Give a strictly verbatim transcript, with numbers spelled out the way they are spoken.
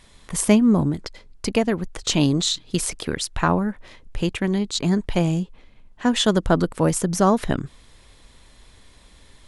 The same moment, together with the change, he secures power, patronage, and pay. How shall the public voice absolve him?